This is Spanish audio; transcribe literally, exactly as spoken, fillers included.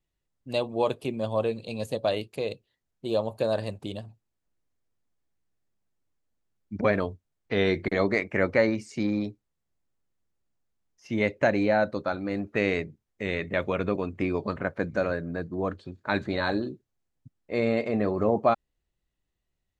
networking mejor en, en ese país que, digamos que en Argentina. Bueno, eh, creo que, creo que ahí sí, sí estaría totalmente eh, de acuerdo contigo con respecto a lo del networking. Al final, eh, en Europa